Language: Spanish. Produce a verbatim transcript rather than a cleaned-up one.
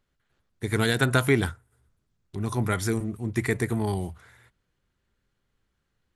de que no haya tanta fila. Uno comprarse un, un tiquete como